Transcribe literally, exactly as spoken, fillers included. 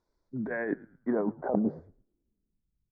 that, you know, comes